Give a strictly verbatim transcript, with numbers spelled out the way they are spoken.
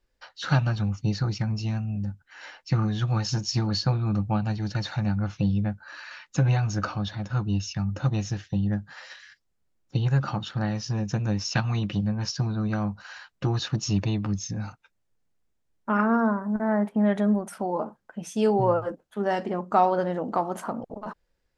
串那种肥瘦相间的。就如果是只有瘦肉的话，那就再串两个肥的，这个样子烤出来特别香，特别是肥的，肥的烤出来是真的香味比那个瘦肉要多出几倍不止啊。啊，那听着真不错，可惜我嗯。住在比较高的那种高层了。